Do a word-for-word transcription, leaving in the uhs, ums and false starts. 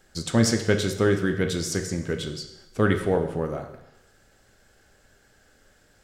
So twenty-six pitches, thirty-three pitches, sixteen pitches, thirty-four before that.